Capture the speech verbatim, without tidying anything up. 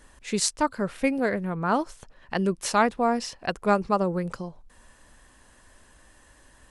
She stuck her finger in her mouth and looked sidewise at Grandmother Winkle.